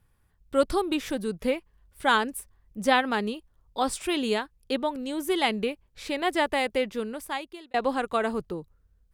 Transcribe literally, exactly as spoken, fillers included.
প্রথম বিশ্বযুদ্ধে France, Germany, Australia এবং নিউজিল্যান্ডে সেনা যাতায়াতের জন্য সাইকেল ব্যবহার করা হত।